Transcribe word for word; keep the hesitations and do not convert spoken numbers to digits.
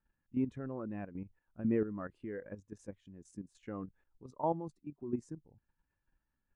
The internal anatomy, I may remark here, as dissection has since shown, was almost equally simple.